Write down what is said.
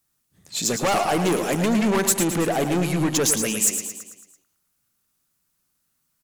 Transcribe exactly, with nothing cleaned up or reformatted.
She's like, well, I knew. I knew you weren't stupid. I knew you were just lazy.